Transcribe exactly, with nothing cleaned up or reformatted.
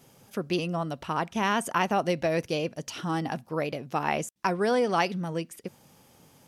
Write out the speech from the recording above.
for being on the podcast. I thought they both gave a ton of great advice. I really liked Malik's